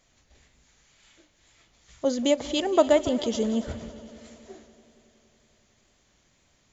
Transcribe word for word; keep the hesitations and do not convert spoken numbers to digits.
узбек фильм богатенький жених